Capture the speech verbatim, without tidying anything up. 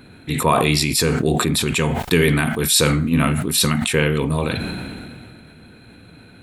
be quite easy to walk into a job doing that with some, you know, with some actuarial knowledge.